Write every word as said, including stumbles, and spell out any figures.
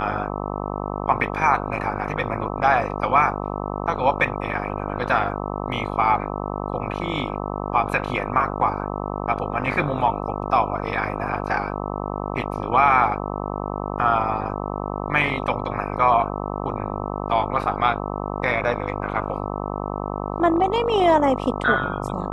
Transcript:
ความผิดพลาดในฐานะที่เป็นมนุษย์ได้แต่ว่าถ้าเกิดว่าเป็น เอ ไอ เนี่ยมันก็จะมีความคงที่ความเสถียรมากกว่าครับผมอันนี้คือมุมมองผมต่อ เอ ไอ นะอาจจะผิดหรือว่าอ่าไม่ตรงตรงไหนก็คุณตองก็สามารถแก้ได้เลยนะครับผมมันไม่ได้มีอะไรผิดถูกนะ